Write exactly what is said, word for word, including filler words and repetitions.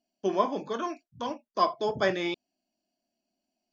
ผมว่าผมก็ต้องต้องตอบโต้ไปใน